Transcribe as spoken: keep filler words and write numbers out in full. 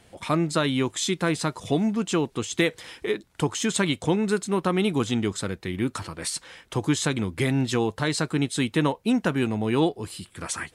犯罪抑止対策本部長としてえ特殊詐欺根絶のためにご尽力されている方です。特殊詐欺の現状対策についてのインタビューの模様をお聞きください。